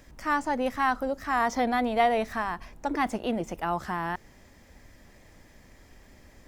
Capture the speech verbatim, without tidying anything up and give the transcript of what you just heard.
ค่ะสวัสดีค่ะคุณลูกค้าเชิญหน้านี้ได้เลยค่ะต้องการเช็คอินหรือเช็คเอาท์คะ